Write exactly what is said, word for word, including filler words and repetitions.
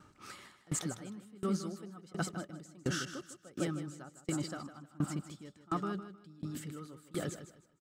Als Laienphilosophin habe ich erstmal ein bisschen gestutzt bei Ihrem Satz, den ich da am Anfang zitiert habe, die Philosophie als